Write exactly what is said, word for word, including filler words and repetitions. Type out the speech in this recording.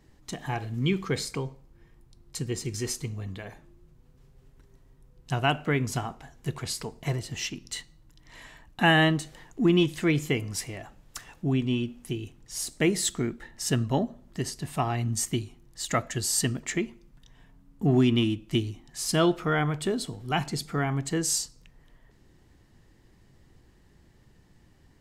to add a new crystal to this existing window. Now that brings up the crystal editor sheet. And we need three things here. We need the space group symbol. This defines the structure's symmetry. We need the cell parameters or lattice parameters.